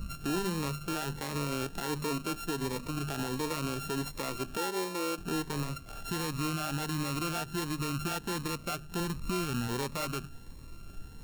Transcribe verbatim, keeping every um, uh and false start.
Uno anche al contesto di Repubblica Moldova nel solista ajutorul prietena. Și regiunea Mării Negre va fi evidențiată drept actor cheie în Europa de